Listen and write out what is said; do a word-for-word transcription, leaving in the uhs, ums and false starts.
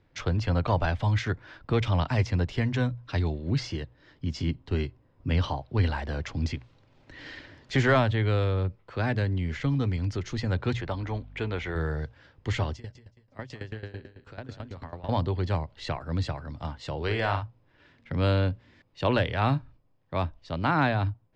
纯情的告白方式，歌唱了爱情的天真，还有无邪，以及对美好未来的憧憬。其实啊，这个可爱的女生的名字出现在歌曲当中，真的是不少见。而且这可爱的小女孩往往都会叫小什么小什么啊，小薇呀，什么小磊呀，是吧？小娜呀，